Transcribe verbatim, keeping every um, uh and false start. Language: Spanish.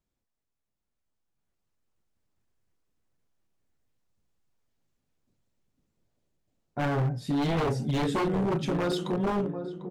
Ah, sí es, y eso es mucho más común